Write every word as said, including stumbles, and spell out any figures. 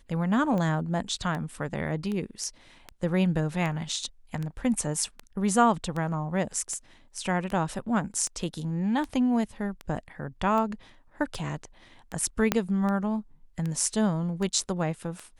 They were not allowed much time for their adieus. The rainbow vanished, and the princess, resolved to run all risks, started off at once, taking nothing with her but her dog, her cat, a sprig of myrtle, and the stone which the wife of